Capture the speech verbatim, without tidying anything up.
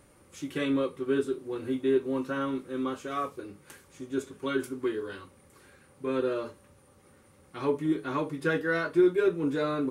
she came up to visit when he did one time in my shop, and she's just a pleasure to be around. But uh, I hope you I hope you take her out to a good one, John.